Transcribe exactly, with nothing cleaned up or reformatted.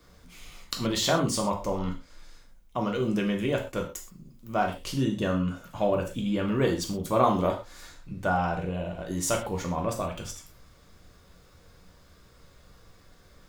men det känns som att de ja, men undermedvetet verkligen har ett E M-race mot varandra där Isak går som allra starkast.